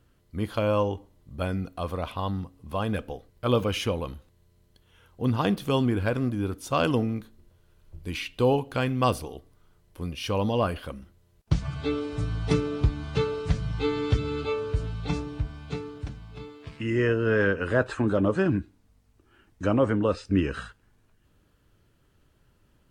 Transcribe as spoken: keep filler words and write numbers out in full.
Michael ben Avraham Weineppel. Eleva Sholem. Und heint will mir hören die Erzählung de sto kein Mazel von Shalom Aleichem. Ihr äh, redt von Ganovim? Ganovim lasst mich.